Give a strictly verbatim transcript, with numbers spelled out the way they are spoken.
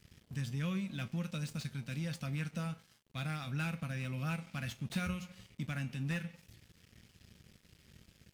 Desde hoy, la puerta de esta Secretaría está abierta para hablar, para dialogar, para escucharos y para entender